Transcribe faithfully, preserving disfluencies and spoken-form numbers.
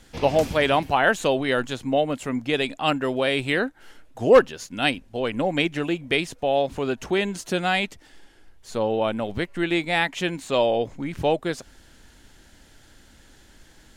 the home plate umpire, so we are just moments from getting underway here. Gorgeous night. Boy, no Major League Baseball for the Twins tonight, so uh, no Victory League action, so we focus